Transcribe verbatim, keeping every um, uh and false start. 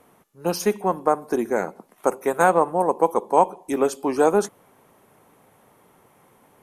No sé quant vam trigar, perquè anava molt a poc a poc i les pujades...